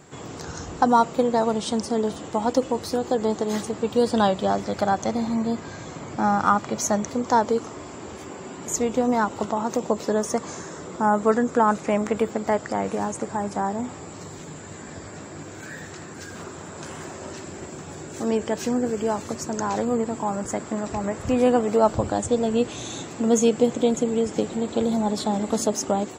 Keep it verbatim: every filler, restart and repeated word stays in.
हम आपके लिए डेकोरेशन से रिलेटेड बहुत ही खूबसूरत और बेहतरीन से वीडियोज़ और आइडियाज़ लेकर आते रहेंगे आपकी पसंद के मुताबिक। इस वीडियो में आपको बहुत ही खूबसूरत से वुडन प्लांट फ्रेम के डिफरेंट टाइप के आइडियाज़ दिखाए जा रहे हैं। उम्मीद करती हूँ कि वीडियो आपको पसंद आ रही होगी, तो कमेंट सेक्शन में कमेंट कीजिएगा वीडियो आपको कैसी लगी। मज़ीद बेहतरीन से वीडियोज़ देखने के लिए हमारे चैनल को सब्सक्राइब